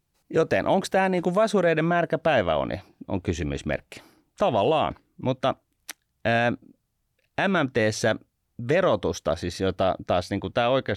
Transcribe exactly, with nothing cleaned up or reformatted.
Joten onko tämä niinku vasureiden märkä päiväuni, on kysymysmerkki. Tavallaan, mutta ää, M M T:ssä verotusta, siis jota taas niinku tämä